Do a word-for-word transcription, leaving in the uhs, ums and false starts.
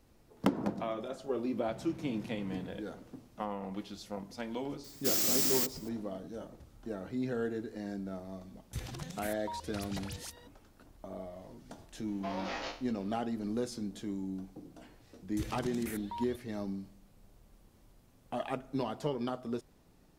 Uh, that's where Levi Two King came in at. Yeah. Um, which is from Saint Louis? Yeah, Saint Louis, Levi, yeah. Yeah, he heard it, and um, I asked him uh, to, you know, not even listen to the, I didn't even give him, I, I no, I told him not to listen